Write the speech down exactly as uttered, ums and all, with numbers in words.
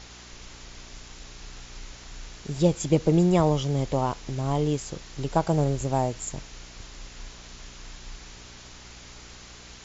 Я тебе поменял уже на эту на алису или как она называется.